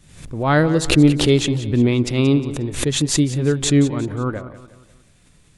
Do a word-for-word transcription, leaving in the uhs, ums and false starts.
The wireless communication has been maintained with an efficiency hitherto unheard of.